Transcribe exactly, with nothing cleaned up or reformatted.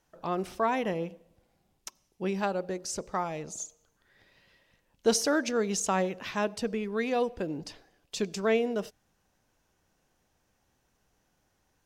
On Friday, we had a big surprise. The surgery site had to be reopened to drain the